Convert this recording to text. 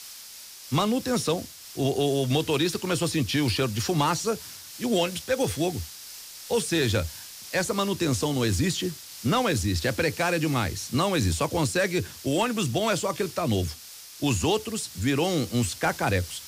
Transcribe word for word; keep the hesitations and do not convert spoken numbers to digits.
Manutenção. O, o, o motorista começou a sentir o cheiro de fumaça e o ônibus pegou fogo. Ou seja, essa manutenção não existe? Não existe, é precária demais, não existe, só consegue, o ônibus bom é só aquele que tá novo. Os outros virou um, uns cacarecos.